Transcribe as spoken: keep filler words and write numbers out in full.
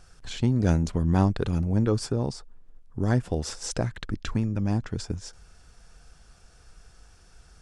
Machine guns were mounted on windowsills, rifles stacked between the mattresses.